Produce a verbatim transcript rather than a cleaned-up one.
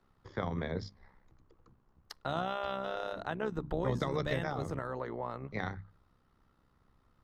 film is. Uh, I know The Boys well, in the Band was an early one. Yeah.